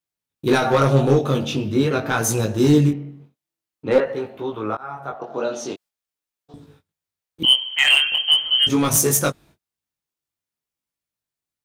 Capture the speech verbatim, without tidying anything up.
Ele agora arrumou o cantinho dele, a casinha dele, né? Tem tudo lá, tá procurando serviço. De uma sexta